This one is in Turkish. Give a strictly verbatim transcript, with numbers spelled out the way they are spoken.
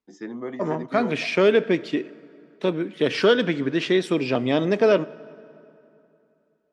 Senin böyle izlediğin Tamam biri kanka oldu mu? şöyle peki tabii ya şöyle peki bir de şey soracağım. Yani ne kadar